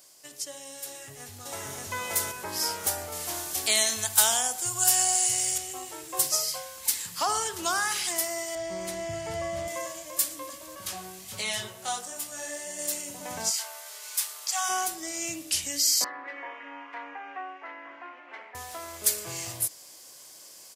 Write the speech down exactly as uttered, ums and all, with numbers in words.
In other words, hold my hand. In other words, darling, kiss me.